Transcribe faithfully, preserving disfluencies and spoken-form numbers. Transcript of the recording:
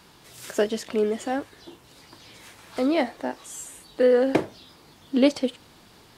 because I just cleaned this out. And yeah, that's the litter